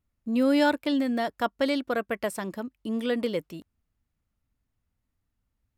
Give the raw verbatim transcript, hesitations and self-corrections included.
ന്യൂയോർക്കിൽ നിന്ന് കപ്പലിൽ പുറപ്പെട്ട സംഘം ഇംഗ്ലണ്ടിലെത്തി.